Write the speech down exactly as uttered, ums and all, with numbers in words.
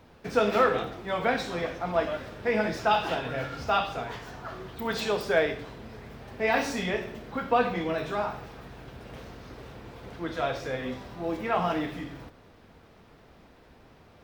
It's unnerving. You know, eventually I'm like, hey, honey, stop sign ahead, stop sign. To which she'll say, hey, I see it. Quit bugging me when I drive. To which I say, well, you know, honey, if you